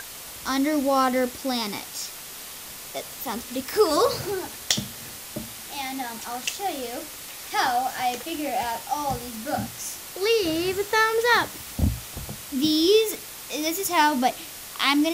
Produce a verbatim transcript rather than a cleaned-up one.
underwater planet. It sounds pretty cool. And um, I'll show you how I figure out all these books. Leave a thumbs up. These, this is how, but I'm going to